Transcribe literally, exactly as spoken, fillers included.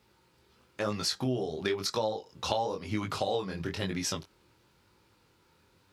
in the school, they would call, call him, he would call him and pretend to be something